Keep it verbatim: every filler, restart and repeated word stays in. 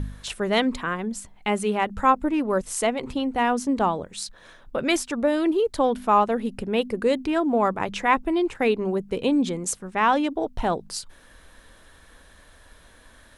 for them times, as he had property worth seventeen thousand dollars. But Mister Boone, he told father he could make a good deal more by trappin' and tradin' with the Injuns for valuable pelts.